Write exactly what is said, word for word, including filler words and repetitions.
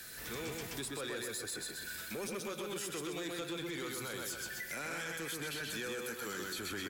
Ну, бесполезно, сосед. Можно подумать, что вы мои ходы наперед знаете. А, это уж наше дело такое, чужие